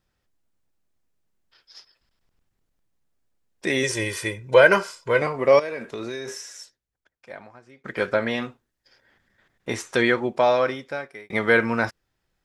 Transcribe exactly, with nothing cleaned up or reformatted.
Sí, sí, sí. Bueno, bueno, brother, entonces quedamos así porque yo también estoy ocupado ahorita, que en verme una